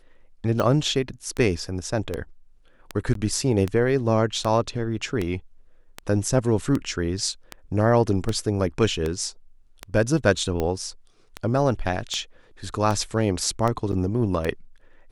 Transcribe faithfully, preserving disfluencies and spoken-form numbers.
In an unshaded space in the center, where could be seen a very large solitary tree, then several fruit trees, gnarled and bristling like bushes, beds of vegetables, a melon patch whose glass frames sparkled in the moonlight,